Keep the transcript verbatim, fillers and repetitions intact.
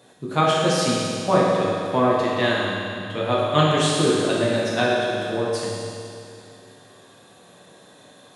Lukashka seemed quite to have quieted down, to have understood Elena's attitude towards him.